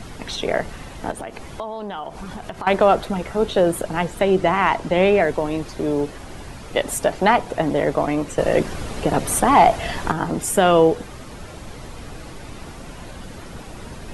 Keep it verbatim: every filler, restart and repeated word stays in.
next year. And I was like, oh no, if I go up to my coaches and I say that, they are going to get stiff-necked and they're going to get upset. Um, so